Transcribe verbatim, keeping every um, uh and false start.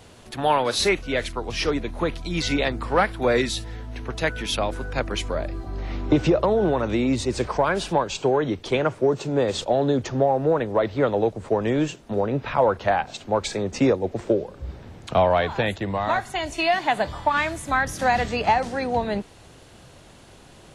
Tomorrow, a safety expert will show you the quick, easy, and correct ways to protect yourself with pepper spray. If you own one of these, it's a crime-smart story you can't afford to miss. All new tomorrow morning right here on the Local four News Morning Powercast. Mark Santia, Local four. All right, thank you, Mark. Mark Santia has a crime-smart strategy every woman